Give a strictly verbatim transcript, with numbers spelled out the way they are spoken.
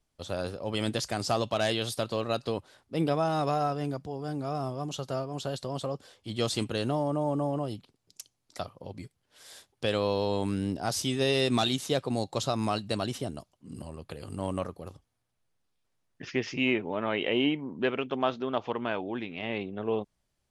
O sea, es- obviamente es cansado para ellos estar todo el rato, venga, va, va, venga, pues, venga, va, vamos a, tal- vamos a esto, vamos a lo otro. Y yo siempre, no, no, no, no. Y claro, obvio. Pero mm, así de malicia como cosa mal, de malicia, no, no lo creo, no, no recuerdo. Es que sí, bueno, ahí, ahí de pronto más de una forma de bullying, ¿eh? Y no lo,